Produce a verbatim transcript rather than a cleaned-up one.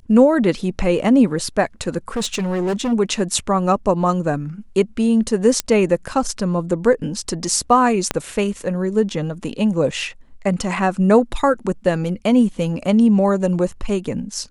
Nor did he pay any respect to the Christian religion which had sprung up among them, it being to this day the custom of the Britons to despise the faith and religion of the English, and to have no part with them in anything any more than with pagans.